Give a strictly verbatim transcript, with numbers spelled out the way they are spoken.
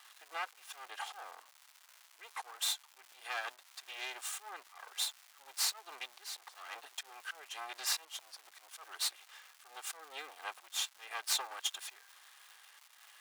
could not be found at home, recourse would be had to the aid of foreign powers, who would seldom be disinclined to encouraging the dissensions of the Confederacy from the firm union of which they had so much to fear.